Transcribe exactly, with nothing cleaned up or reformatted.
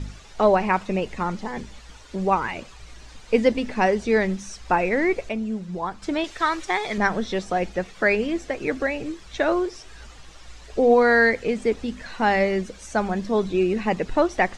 oh, I have to make content. Why? Is it because you're inspired and you want to make content and that was just like the phrase that your brain chose? Or is it because someone told you you had to post X